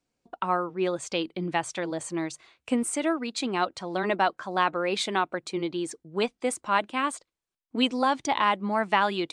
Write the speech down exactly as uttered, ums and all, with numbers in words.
Our real estate investor listeners, consider reaching out to learn about collaboration opportunities with this podcast. We'd love to add more value